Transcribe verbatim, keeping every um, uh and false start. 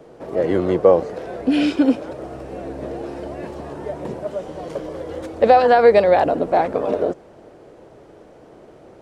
Yeah, you and me both. If I was ever going to ride on the back of one of those.